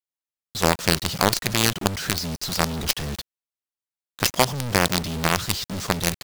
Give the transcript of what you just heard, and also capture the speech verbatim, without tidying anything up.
sorgfältig ausgewählt und für Sie zusammengestellt. Gesprochen werden die Nachrichten von der